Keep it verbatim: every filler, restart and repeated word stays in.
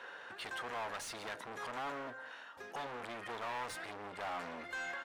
که تو را وصیت میکنم عمری دراز پیمودم